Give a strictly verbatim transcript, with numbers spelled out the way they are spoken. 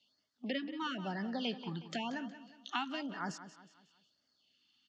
பிரம்மா வரங்களை கொடுத்தாலும் அவன்